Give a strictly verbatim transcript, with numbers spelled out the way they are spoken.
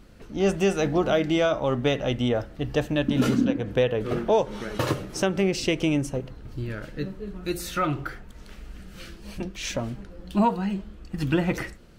Is this a good idea or bad idea? It definitely looks like a bad idea. Oh, something is shaking inside. Yeah, it, it's shrunk. Shrunk. Oh, bhai, it's black.